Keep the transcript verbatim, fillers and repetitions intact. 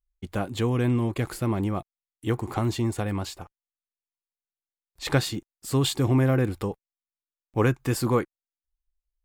いた常連のお客様にはよく感心されました。しかしそうして褒められると、俺ってすごい、